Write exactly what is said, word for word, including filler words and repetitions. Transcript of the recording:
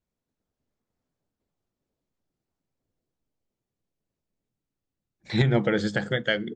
No, pero eso está cuenta.